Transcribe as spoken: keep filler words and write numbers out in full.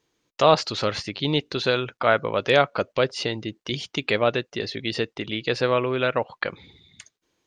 Taastusarsti kinnitusel kaebavad eakad patsiendid tihti kevadeti ja sügiseti liigesevalu üle rohkem.